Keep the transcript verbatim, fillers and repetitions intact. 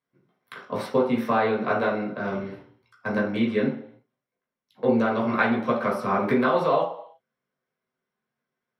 auf Spotify und anderen, ähm, anderen Medien, um dann noch einen eigenen Podcast zu haben. Genauso auch